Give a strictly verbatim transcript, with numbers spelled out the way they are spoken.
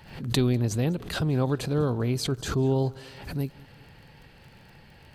doing is they end up coming over to their eraser tool and they